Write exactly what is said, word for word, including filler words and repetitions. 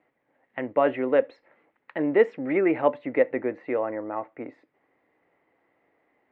and buzz your lips. And this really helps you get the good seal on your mouthpiece.